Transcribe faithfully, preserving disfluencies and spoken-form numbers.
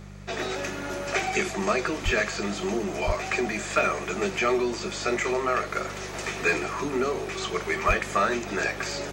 If Michael Jackson's moonwalk can be found in the jungles of Central America, then who knows what we might find next?